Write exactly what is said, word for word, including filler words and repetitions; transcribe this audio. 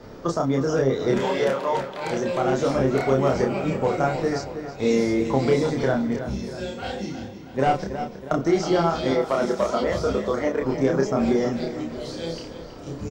También desde el gobierno, desde el Palacio de Amarilla, podemos hacer importantes eh, convenios internacionales. Gran noticia eh, para el departamento, el doctor Henry Gutiérrez también